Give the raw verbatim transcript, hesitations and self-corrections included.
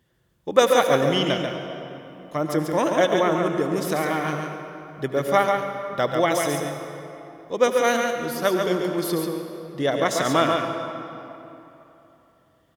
Obefa Elmina. Kwantempɔn Edwan no da mu saa de bɛfa daboase. Obefa no sa ubenkum so de aba Sama.